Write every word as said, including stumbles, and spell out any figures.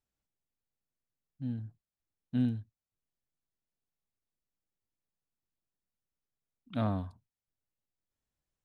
Ừ. Ừ. Ờ.